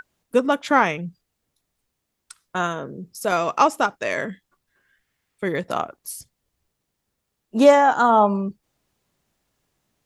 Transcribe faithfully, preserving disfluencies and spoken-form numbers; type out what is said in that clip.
good luck trying. Um, so I'll stop there for your thoughts. Yeah, um,